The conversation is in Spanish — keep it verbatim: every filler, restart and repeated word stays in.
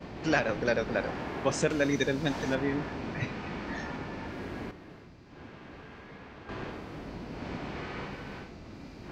Claro, claro, claro. Coserla literalmente en la piel.